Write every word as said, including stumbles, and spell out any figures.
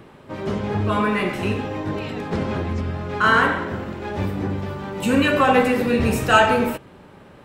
permanently, and junior colleges will be starting